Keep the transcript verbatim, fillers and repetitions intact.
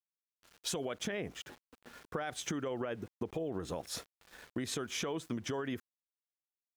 So what changed? Perhaps Trudeau read the poll results. Research shows the majority of